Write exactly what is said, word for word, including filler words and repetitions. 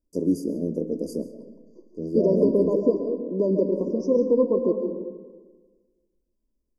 servicio, una interpretación. Entonces, la, interpretación la interpretación sobre todo porque